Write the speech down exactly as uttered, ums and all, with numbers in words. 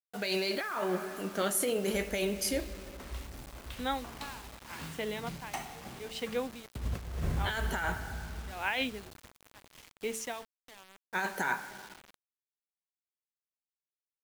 bem legal. Então, assim, de repente... Não, Selena tá. Eu cheguei a ouvir. Ah, tá. Ai, esse álbum... Ah, tá.